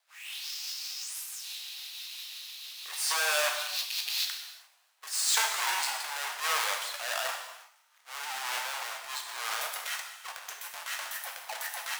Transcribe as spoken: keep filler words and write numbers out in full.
It's, uh, it's super easy to make build-ups. I, I maybe you remember this build-up.